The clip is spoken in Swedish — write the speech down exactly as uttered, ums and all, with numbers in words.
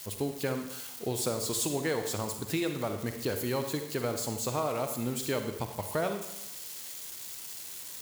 boken. Och sen så såg jag också hans beteende väldigt mycket. För jag tycker väl som så här, för nu ska jag bli pappa själv.